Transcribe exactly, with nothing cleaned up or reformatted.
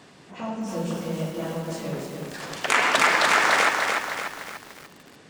Health and Social Care Level two.